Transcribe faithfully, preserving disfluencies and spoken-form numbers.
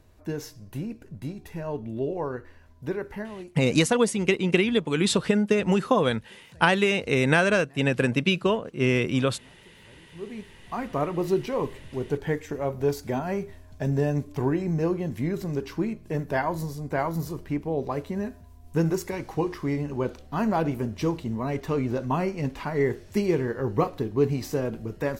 Eh, y es algo es incre- increíble porque lo hizo gente muy joven. Ale eh, Nadra tiene treinta y pico eh, y los... I thought it was a joke with the picture of this guy and then three million views on the tweet and thousands and thousands of people liking it. Then this guy quote tweeting it with, I'm not even joking when I tell you that my entire theater erupted when he said, with that